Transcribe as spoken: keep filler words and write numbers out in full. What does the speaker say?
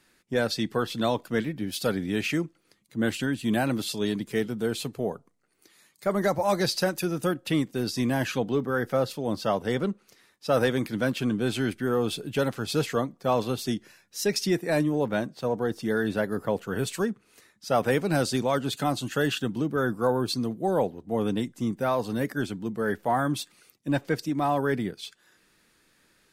He asked the Personnel Committee to study the issue. Commissioners unanimously indicated their support. Coming up August tenth through the thirteenth is the National Blueberry Festival in South Haven. South Haven Convention and Visitors Bureau's Jennifer Sistrunk tells us the sixtieth annual event celebrates the area's agricultural history. South Haven has the largest concentration of blueberry growers in the world, with more than eighteen thousand acres of blueberry farms in a fifty-mile radius.